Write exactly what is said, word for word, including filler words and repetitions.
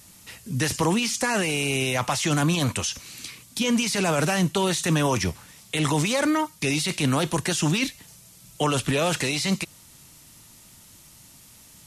desprovista de apasionamientos. ¿Quién dice la verdad en todo este meollo? ¿El gobierno, que dice que no hay por qué subir, o los privados que dicen que